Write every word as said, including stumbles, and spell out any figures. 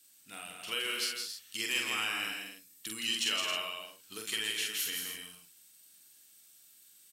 Now, players, get in line, do your job, look at extra film.